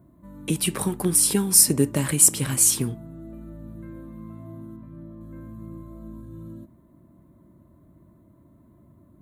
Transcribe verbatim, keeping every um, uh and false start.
et tu prends conscience de ta respiration.